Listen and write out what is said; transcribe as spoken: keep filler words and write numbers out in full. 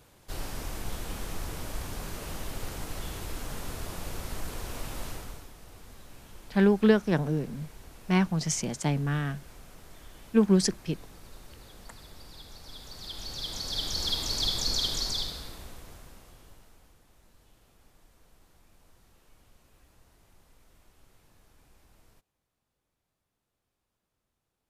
ถ้าลูกเลือกอย่างอื่นแม่คงจะเสียใจมากลูกรู้สึกผิด